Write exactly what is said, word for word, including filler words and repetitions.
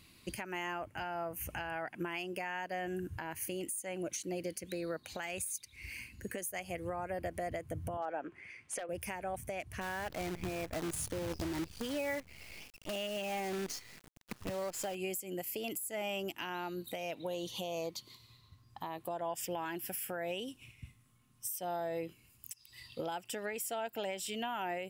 come out of our main garden uh, fencing, which needed to be replaced because they had rotted a bit at the bottom. So we cut off that part and have installed them in here. And we're also using the fencing um, that we had uh, got offline for free. So love to recycle, as you know.